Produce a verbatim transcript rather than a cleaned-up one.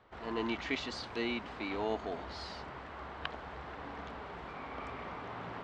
and a nutritious feed for your horse.